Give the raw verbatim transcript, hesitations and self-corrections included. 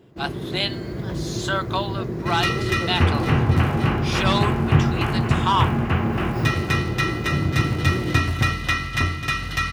A thin circle of bright metal showed between the top